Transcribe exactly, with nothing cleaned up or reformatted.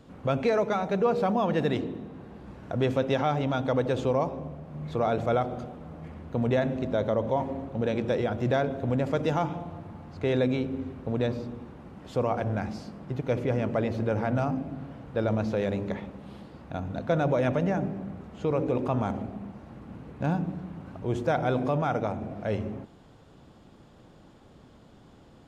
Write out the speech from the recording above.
Bangkit rakaat kedua sama macam tadi. Habis Fatihah imam akan baca surah surah Al-Falaq. Kemudian kita akan rukuk, kemudian kita i'tidal, kemudian Fatihah sekali lagi, kemudian surah An-Nas. Itu kaifiah yang paling sederhana dalam masa yang ringkas. Ha, nakkan nak buat yang panjang? Suratul Qamar. Ha? Ustaz Al-Qamar kah? Ai.